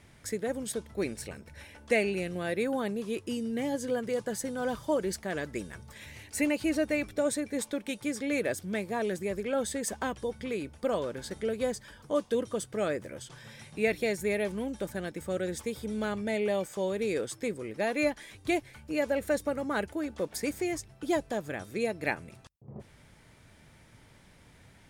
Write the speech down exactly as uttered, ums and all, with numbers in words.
Ταξιδεύουν στο Queensland. Τέλη Ιανουαρίου ανοίγει η Νέα Ζηλανδία τα σύνορα χωρίς καραντίνα. Συνεχίζεται η πτώση της τουρκικής λίρας. Μεγάλες διαδηλώσεις, αποκλείει πρόωρες εκλογές ο Τούρκος πρόεδρος. Οι αρχές διερευνούν το θανατηφόρο δυστύχημα με λεωφορείο στη Βουλγαρία και οι αδελφές Πανομάρκου υποψήφιες για τα βραβεία Γκράμι.